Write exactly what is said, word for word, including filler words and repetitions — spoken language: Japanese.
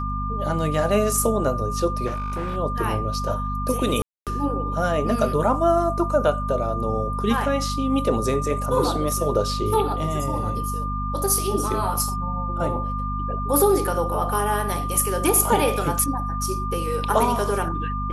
あの、やれそうなので、ちょっとやってみようと思いました。特に、はい、なんかドラマとかだったら、あの、繰り返し見ても全然楽しめそうだし。そうなんですよ。そうなんですよ。私今、その、はい、ご存知かどうかわからないんですけど、デスパレートな妻たちっていうアメリカドラマがあって、